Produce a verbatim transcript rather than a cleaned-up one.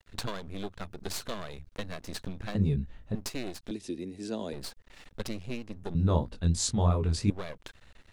For a time he looked up at the sky, then at his companion, and tears glittered in his eyes, but he heeded them not and smiled as he wept.